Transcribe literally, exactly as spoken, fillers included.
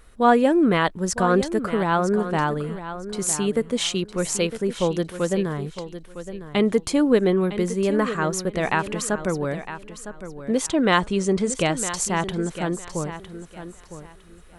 While young Matt was While gone to the corral in the valley to, to see that the sheep were safely folded for the night, and the two women were busy in the house with their after-supper work, Mister Matthews and his guest sat on the front porch.